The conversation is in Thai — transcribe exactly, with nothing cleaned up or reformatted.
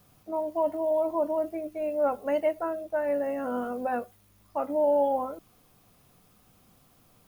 น้องขอโทษ ขอโทษจริง ๆ แบบไม่ได้ตั้งใจเลยอะ แบบขอโทษ